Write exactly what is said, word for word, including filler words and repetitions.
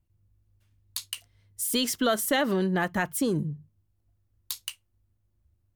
six plus seven na thirteen.